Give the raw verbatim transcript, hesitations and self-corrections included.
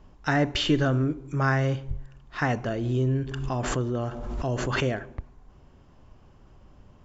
I put my head in off the off here